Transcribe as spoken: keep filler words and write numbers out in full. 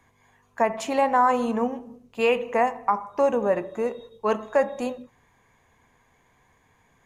கற்றில னாயினும் கேட்க அஃதொருவற்கு ஒற்கத்தின்